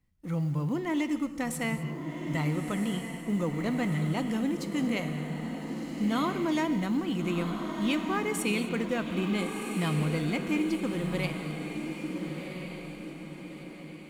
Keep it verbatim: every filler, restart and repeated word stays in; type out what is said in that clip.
ரொம்பவும் நல்லது குப்தா சார். தயவு பண்ணி உங்க உடம்ப நல்லா கவனிச்சுக்குங்க. நார்மலா நம்ம இதயம் எவ்வாறு செயல்படுது அப்படின்னு நான் முதல்ல தெரிஞ்சுக்க விரும்புறேன்.